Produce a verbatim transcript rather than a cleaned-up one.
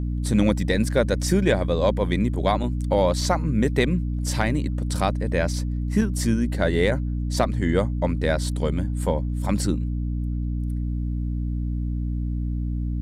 til nogle af de danskere, der tidligere har været op og vinde i programmet, og sammen med dem tegne et portræt af deres hidtidige karriere, samt høre om deres drømme for fremtiden.